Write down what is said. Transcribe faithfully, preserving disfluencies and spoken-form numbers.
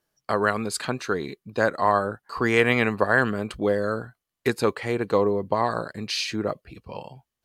around this country that are creating an environment where it's okay to go to a bar and shoot up people.